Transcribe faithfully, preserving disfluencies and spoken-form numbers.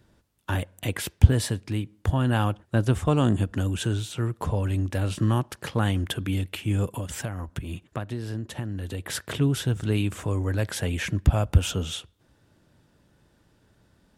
I explicitly point out that the following hypnosis recording does not claim to be a cure or therapy, but is intended exclusively for relaxation purposes.